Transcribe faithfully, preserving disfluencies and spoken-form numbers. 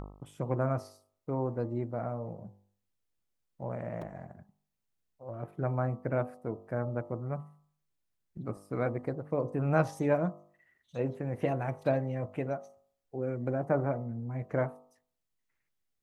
الشغلانة السوداء دي بقى و... و... وأفلام ماينكرافت والكلام ده كله. بس بعد كده فوقت لنفسي بقى، لقيت إن في ألعاب تانية وكده، وبدأت أزهق من ماينكرافت.